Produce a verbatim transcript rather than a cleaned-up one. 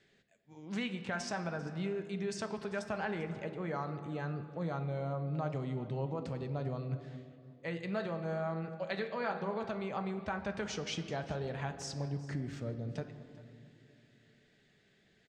végig kell szenvedned egy időszakot, hogy aztán elérj egy olyan, ilyen, olyan ö, nagyon jó dolgot, vagy egy nagyon, egy, egy, nagyon, ö, egy olyan dolgot, ami, ami után te tök sok sikert elérhetsz mondjuk külföldön. Tehát